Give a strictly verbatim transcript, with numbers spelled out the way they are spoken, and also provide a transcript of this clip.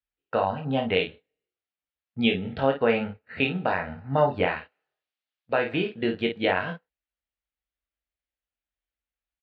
Có nhan đề: những thói quen khiến bạn mau già. Bài viết được dịch giả